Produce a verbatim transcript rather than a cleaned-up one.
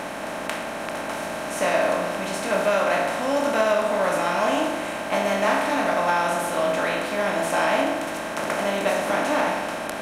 So we just do a bow, but I pull the bow horizontally, and then that kind of allows this little drape here on the side, and then you've got the front tie.